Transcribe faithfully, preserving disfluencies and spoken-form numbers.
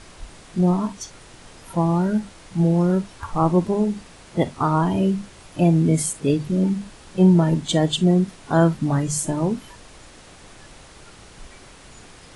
not far more probable that I am mistaken in my judgment of myself?